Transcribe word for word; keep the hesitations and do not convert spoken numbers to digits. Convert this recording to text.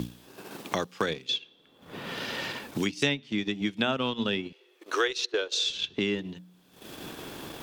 our praise. We thank you that you've not only graced us in